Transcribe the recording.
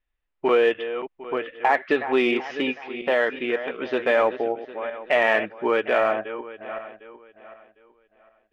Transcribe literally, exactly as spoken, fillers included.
would would actively seek therapy if it was available, and would uh,